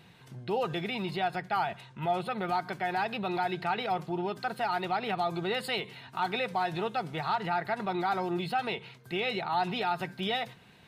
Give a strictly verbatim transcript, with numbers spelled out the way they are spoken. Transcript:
दो डिग्री नीचे आ सकता है। मौसम विभाग का कहना है कि बंगाली खाड़ी और पूर्वोत्तर से आने वाली हवाओं की वजह से अगले पाँच दिनों तक बिहार, झारखंड, बंगाल और उड़ीसा में तेज आंधी आ सकती है।